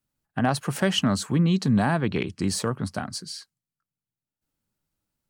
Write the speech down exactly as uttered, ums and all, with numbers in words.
And as professionals, we need to navigate these circumstances.